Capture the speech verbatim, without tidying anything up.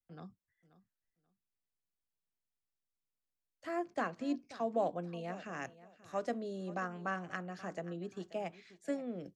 เนาะถ้าจากที่เขาบอกวันนี้อะค่ะเขาจะมีบางบางอันน่ะค่ะจะมีวิธีแก้ซึ่ง